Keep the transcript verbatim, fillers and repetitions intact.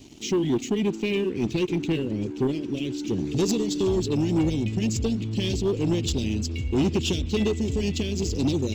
Sure you're treated fair and taken care of throughout life's journey. Visit our stores in Raymond Road, Princeton, Tazewell, and Richlands, where you can shop ten different franchises and over